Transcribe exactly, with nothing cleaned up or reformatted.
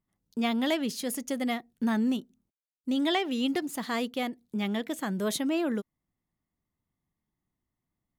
ഞങ്ങളെ വിശ്വസിച്ചതിന് നന്ദി. നിങ്ങളെ വീണ്ടും സഹായിക്കാൻ ഞങ്ങൾക്ക് സന്തോഷമേയുള്ളൂ.